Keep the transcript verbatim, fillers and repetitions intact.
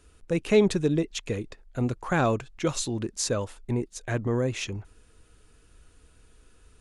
They came to the Lich Gate, and the crowd jostled itself in its admiration.